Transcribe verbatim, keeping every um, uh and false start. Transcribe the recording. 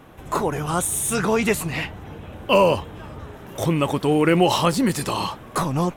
これはすごいですね。ああ、こんなこと俺も初めてだ。この